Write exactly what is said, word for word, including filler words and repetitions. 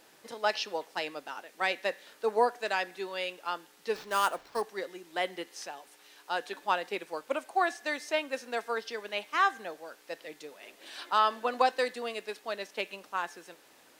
intellectual claim about it, right? That the work that I'm doing um, does not appropriately lend itself Uh, to quantitative work. But of course, they're saying this in their first year when they have no work that they're doing. Um, when what they're doing at this point is taking classes in